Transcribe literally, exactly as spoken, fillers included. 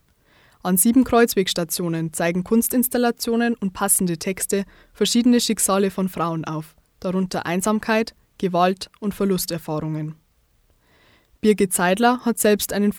An sieben Kreuzwegstationen zeigen Kunstinstallationen und passende Texte verschiedene Schicksale von Frauen auf, darunter Einsamkeit, Gewalt und Verlusterfahrungen. Birgit Zeidler hat selbst einen